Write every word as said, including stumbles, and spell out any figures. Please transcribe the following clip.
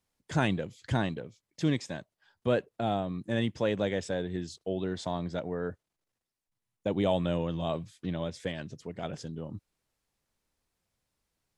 kind of, kind of to an extent. But um, and then he played, like I said, his older songs that were that we all know and love, you know, as fans. That's what got us into him.